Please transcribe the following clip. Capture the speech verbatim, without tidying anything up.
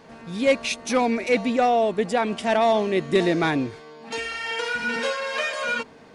یک جمعه بیا به جمکران دل من.